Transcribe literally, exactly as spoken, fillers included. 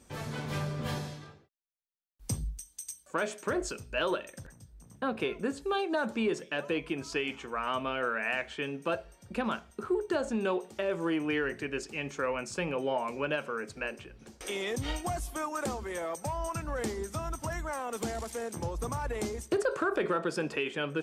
Fresh Prince of Bel-Air. Okay, this might not be as epic in, say, drama or action, but come on, who doesn't know every lyric to this intro and sing along whenever it's mentioned? In West Philadelphia, born and raised on the playground is where I spend most of my days. It's a perfect representation of the